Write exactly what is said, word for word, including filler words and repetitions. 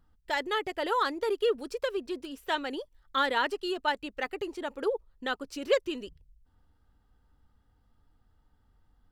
కర్ణాటకలో అందరికీ ఉచిత విద్యుత్తు ఇస్తామని ఆ రాజకీయ పార్టీ ప్రకటించినప్పుడు నాకు చిర్రెత్తింది.